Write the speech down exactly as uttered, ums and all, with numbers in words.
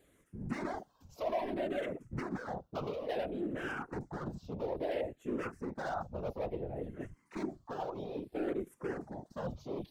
その上で、まあ、みんながみんな志望で中学生から目指すわけじゃないじゃない。結構いい公立高校、その地域